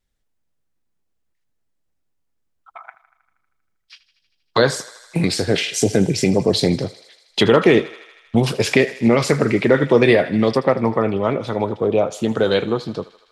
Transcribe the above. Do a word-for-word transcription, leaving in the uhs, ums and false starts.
Pues un sesenta y cinco por ciento. Yo creo que, uf, es que no lo sé porque creo que podría no tocar nunca un animal, o sea, como que podría siempre verlo sin tocar.